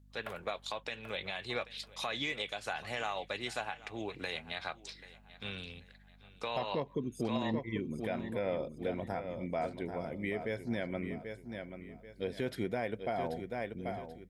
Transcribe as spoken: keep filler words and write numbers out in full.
เป็นเหมือนแบบเขาเป็นหน่วยงานที่แบบคอยยื่นเอกสารให้เราไปที่สถานทูตอะไรอย่างเงี้ยครับอืมก็ครับก็คุ้นๆในมีอยู่เหมือนกันก็เลยมาถามคุณบาสดูว่า วี เอฟ เอส เนี่ยมันเออเชื่อถือได้หรือเปล่าเชื่อถือได้หรือเปล่า